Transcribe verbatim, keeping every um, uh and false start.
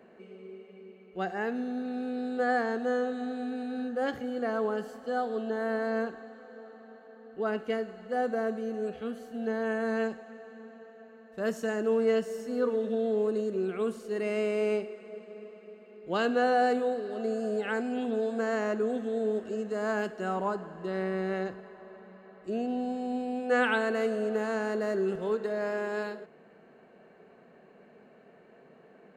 وأما من بخل واستغنى وكذب بالحسنى فسنيسره للعسر وما يغني عنه ماله إذا تردى إن علينا للهدى